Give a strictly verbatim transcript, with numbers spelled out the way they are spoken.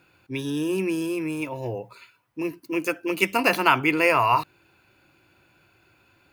มี มี มี โอ้โฮ มึง มึงจะ มึงคิดตั้งแต่สนามบินเลยเหรอ?